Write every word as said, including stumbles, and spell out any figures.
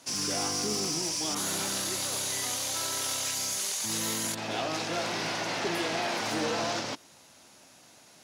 Satu rumah ada yang buat